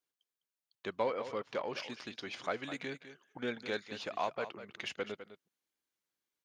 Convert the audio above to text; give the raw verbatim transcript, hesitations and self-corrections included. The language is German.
Der Bau erfolgte ausschließlich durch freiwillige, unentgeltliche Arbeit und mit gespendeten